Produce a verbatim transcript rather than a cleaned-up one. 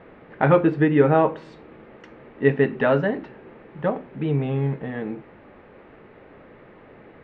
I hope this video helps. If it doesn't, don't be mean and